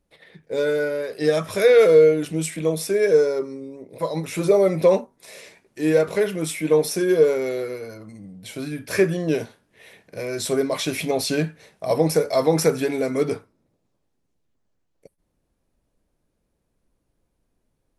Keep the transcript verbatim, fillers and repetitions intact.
Euh, et après, euh, je me suis lancé, euh, enfin, je faisais en même temps, et après, je me suis lancé, euh, je faisais du trading euh, sur les marchés financiers, avant que ça, avant que ça devienne la mode.